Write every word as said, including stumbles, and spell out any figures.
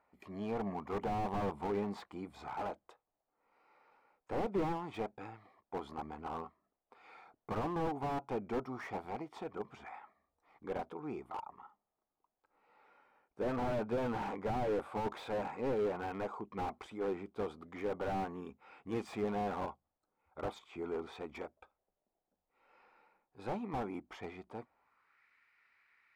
Knír mu dodával vojenský vzhled. Tébia, žepe, poznamenal. Promlouváte do duše velice dobře. Gratuluji vám. Tenhle den Guye Fawkese je jen nechutná příležitost k žebrání, nic jiného, rozčílil se Jeb. Zajímavý přežitek.